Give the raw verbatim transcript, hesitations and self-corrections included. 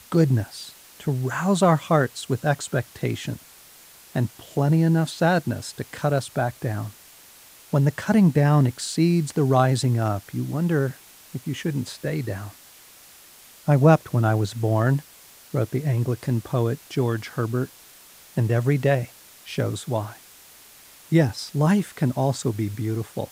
goodness to rouse our hearts with expectation, and plenty enough sadness to cut us back down. When the cutting down exceeds the rising up, you wonder if you shouldn't stay down. I wept when I was born, wrote the Anglican poet George Herbert, and every day shows why. Yes, life can also be beautiful,